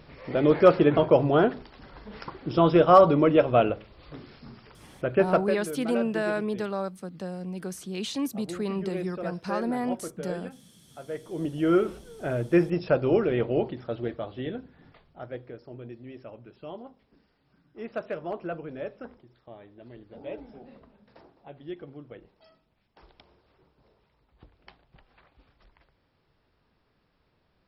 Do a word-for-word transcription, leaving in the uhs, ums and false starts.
d'un auteur qui l'est encore moins, Jean Gérard de Molière-Val. Uh, we are still in the middle of the negotiations between the European Parliament, the... avec au milieu euh, Desdit Shadow, le héros, qui sera joué par Gilles, avec son bonnet de nuit et sa robe de chambre, et sa servante, la brunette, qui sera évidemment Elisabeth, habillée comme vous le voyez.